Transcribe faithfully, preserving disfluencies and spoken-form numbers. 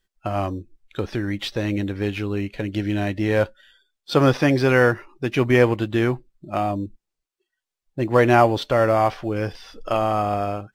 um, go through each thing individually, kind of give you an idea. Some of the things that are that you'll be able to do. Um, I think right now we'll start off with uh,